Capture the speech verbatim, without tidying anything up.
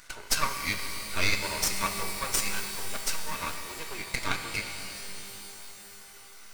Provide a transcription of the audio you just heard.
同參與喺俄羅斯發動軍事行動入侵烏克蘭滿一個月嘅大背景。